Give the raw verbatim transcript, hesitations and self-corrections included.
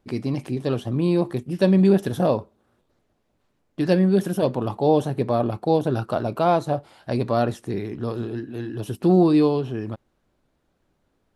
que tienes que irte a los amigos, que yo también vivo estresado. Yo también vivo estresado por las cosas, hay que pagar las cosas, la, ca- la casa, hay que pagar este, lo- el- el- los estudios,